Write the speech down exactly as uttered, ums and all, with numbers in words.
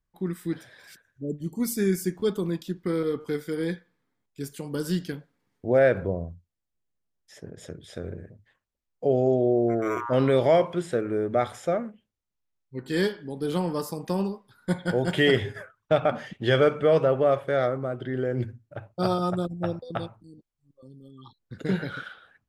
Cool foot. Bah, du coup, c'est c'est quoi ton équipe euh, préférée? Question basique, hein. Ouais, bon. c'est- c'est- c'est- Au- En Europe, c'est le Barça. Ok, bon déjà on va s'entendre. Ok. J'avais peur d'avoir affaire à un Madrilène. Ah non, non, non, non, non, non, non, non.